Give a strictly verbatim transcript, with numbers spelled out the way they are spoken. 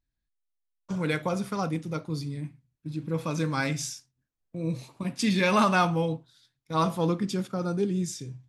A mulher quase foi lá dentro da cozinha, pediu para eu fazer mais, com uma tigela na mão. Ela falou que tinha ficado uma delícia.